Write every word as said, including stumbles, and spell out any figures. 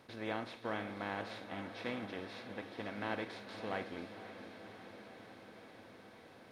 the unsprung mass and changes the kinematics slightly.